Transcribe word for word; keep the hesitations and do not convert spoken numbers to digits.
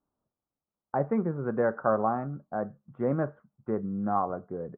I think this is a Derek Carr line. Uh, Jameis did not look good